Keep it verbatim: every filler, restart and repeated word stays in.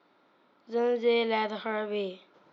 زنجي لا تخربيه